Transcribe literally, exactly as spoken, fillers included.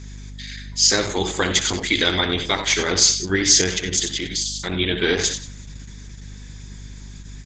Several French computer manufacturers, research institutes, and universities